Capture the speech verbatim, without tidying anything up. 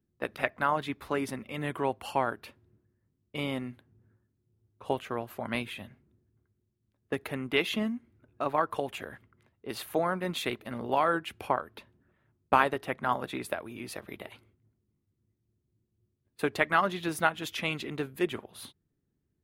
that technology plays an integral part in cultural formation. The condition of our culture is formed and shaped in large part by the technologies that we use every day. So technology does not just change individuals.